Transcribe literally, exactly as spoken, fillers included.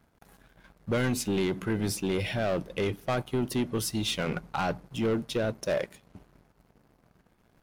Bernsley previously held a faculty position at Georgia Tech.